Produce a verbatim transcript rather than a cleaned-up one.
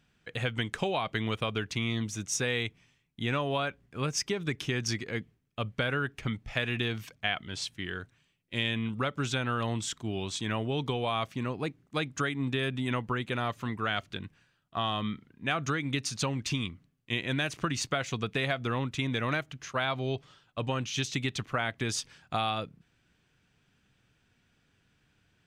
have been co-oping with other teams that say, you know what, let's give the kids a, a, a better competitive atmosphere and represent our own schools. You know, we'll go off, you know, like like Drayton did, you know, breaking off from Grafton. Um, now Drayton gets its own team, and, and that's pretty special that they have their own team. They don't have to travel a bunch just to get to practice. Uh,